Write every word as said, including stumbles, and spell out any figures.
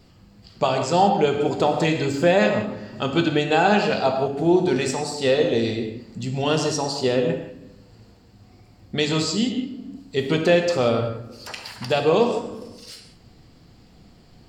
Par exemple, pour tenter de faire un peu de ménage à propos de l'essentiel et du moins essentiel, mais aussi, et peut-être d'abord,